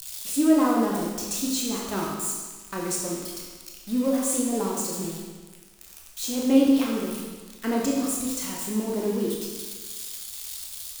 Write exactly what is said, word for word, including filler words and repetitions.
If you allow another to teach you that dance, I responded, you will have seen the last of me. She had made me angry, and I did not speak to her for more than a week.